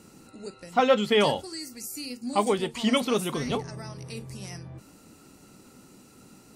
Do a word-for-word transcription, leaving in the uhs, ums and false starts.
살려주세요 하고 이제 비명소리가 들렸거든요.